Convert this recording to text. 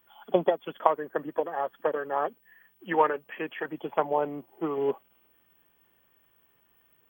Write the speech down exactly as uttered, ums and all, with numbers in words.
I think that's just causing some people to ask whether or not you want to pay tribute to someone who